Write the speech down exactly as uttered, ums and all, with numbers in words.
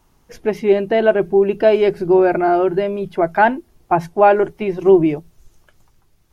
Expresidente de la República y exgobernador de Michoacán, Pascual Ortiz Rubio.